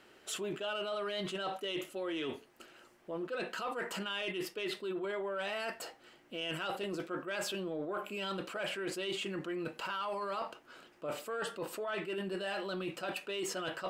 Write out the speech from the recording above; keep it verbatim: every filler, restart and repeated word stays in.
So we've got another engine update for you. What I'm going to cover tonight is basically where we're at and how things are progressing. We're working on the pressurization and bring the power up. But first, before I get into that, let me touch base on a couple